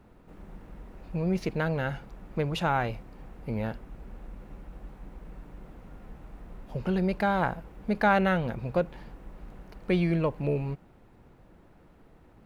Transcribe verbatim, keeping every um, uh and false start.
มึงไม่มีสิทธิ์นั่งนะเป็นผู้ชายอย่างเงี้ยผมก็เลยไม่กล้าไม่กล้านั่งอ่ะผมก็ไปยืนหลบมุม